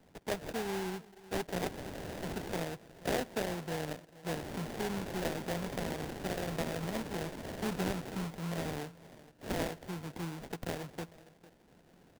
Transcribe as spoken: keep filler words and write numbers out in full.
especially with the, also the, the consumers who identify as environmentalists who don't seem to know how to reduce the plastic